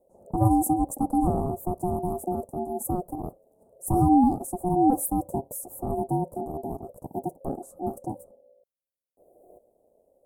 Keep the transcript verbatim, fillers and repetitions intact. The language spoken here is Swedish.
Vad som vuxna kan göra för att göra deras näthandling säkrare. Så häng med så får du massor av tips för hur du kan vara delaktig i ditt barns nätliv.